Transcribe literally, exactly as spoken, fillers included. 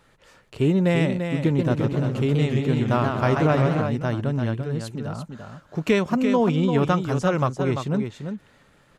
개인의, 개인의 의견이다, 개인의, 개인의 의견이다, 가이드라인이 아니다, 이런 이야기를 했습니다. 국회 환노위 여당 간사를 맡고 계시는